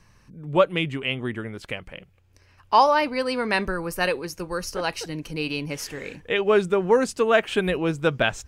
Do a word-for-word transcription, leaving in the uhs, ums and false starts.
what made you angry during this campaign? All I really remember was that it was the worst election in Canadian history. It was the worst election. It was the best